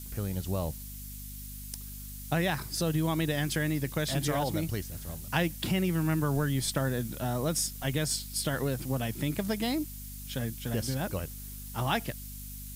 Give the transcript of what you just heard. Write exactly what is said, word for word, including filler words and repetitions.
Pillion as well. Oh, uh, yeah. So do you want me to answer any of the questions answer you asked me? Answer all of them, please. Answer all of them. I can't even remember where you started. Uh, let's, I guess, start with what I think of the game. Should I, should yes, I do that? Go ahead. I like it.